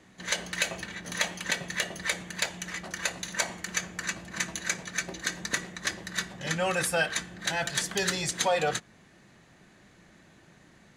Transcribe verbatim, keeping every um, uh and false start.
And notice that I have to spin these quite a